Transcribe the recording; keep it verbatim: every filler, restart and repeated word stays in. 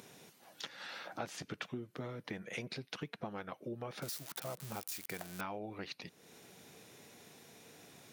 Als die Betrüger den Enkeltrick bei meiner Oma versucht haben, hat sie genau richtig